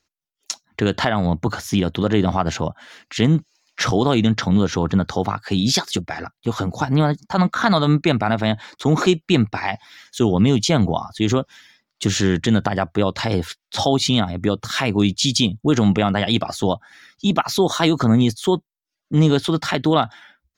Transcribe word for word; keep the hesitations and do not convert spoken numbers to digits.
这个太让我们不可思议了。读到这一段话的时候，人愁到一定程度的时候，真的头发可以一下子就白了，就很快。因为他能看到他们变白了，发现从黑变白，所以我没有见过啊。所以说，就是真的大家不要太操心啊，也不要太过于激进。为什么不让大家一把缩？一把缩还有可能你缩那个缩的太多了，